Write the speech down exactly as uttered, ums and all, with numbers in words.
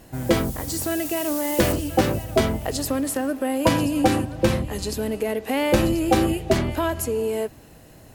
I just wanna get away, I just wanna celebrate, I just wanna get it paid, party, yeah.